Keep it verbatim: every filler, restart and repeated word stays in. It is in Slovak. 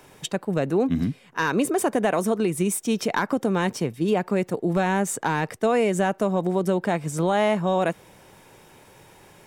takú vedu. Mm-hmm. A my sme sa teda rozhodli zistiť, ako to máte vy, ako je to u vás a kto je za toho v úvodzovkách zlého.